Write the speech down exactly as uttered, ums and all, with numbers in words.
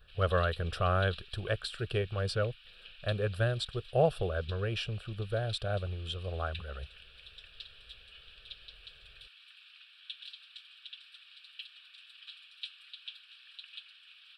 whether I contrived to extricate myself, and advanced with awful admiration through the vast avenues of the library.